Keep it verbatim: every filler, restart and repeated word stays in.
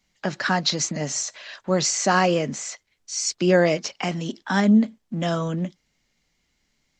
of consciousness where science, spirit, and the unknown